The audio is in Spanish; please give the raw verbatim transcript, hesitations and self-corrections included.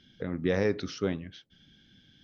en el viaje de tus sueños.